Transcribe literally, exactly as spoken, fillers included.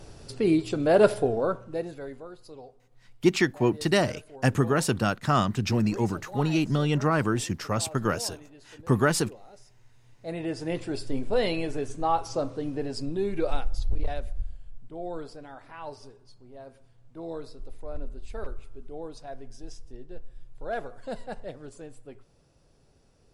speech, a metaphor that is very versatile. Get your quote today at Progressive dot com to join the over twenty-eight million drivers who trust Progressive. Progressive. And it is an interesting thing is it's not something that is new to us. We have doors in our houses. We have doors at the front of the church, but doors have existed forever, ever since the